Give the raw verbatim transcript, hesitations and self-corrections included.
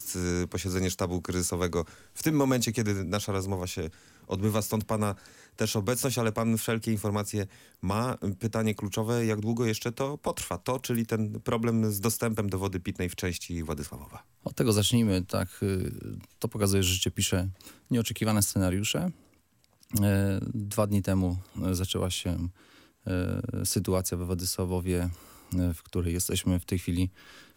posiedzenie sztabu kryzysowego w tym momencie, kiedy nasza rozmowa się odbywa, stąd pana też obecność, ale pan wszelkie informacje ma. Pytanie kluczowe, jak długo jeszcze to potrwa? To, czyli ten problem z dostępem do wody pitnej w części Władysławowa. Od tego zacznijmy. Tak, to pokazuje, że życie pisze nieoczekiwane scenariusze. Dwa dni temu zaczęła się sytuacja we Władysławowie, w której jesteśmy w tej chwili